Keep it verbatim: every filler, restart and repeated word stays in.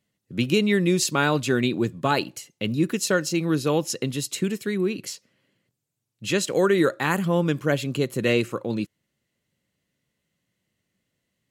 Begin your new smile journey with Byte, and you could start seeing results in just two to three weeks. Just order your at-home impression kit today for only